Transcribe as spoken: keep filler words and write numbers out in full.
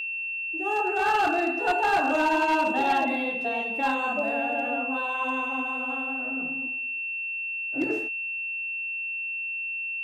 Dobra by to dobra, zaliczejka była.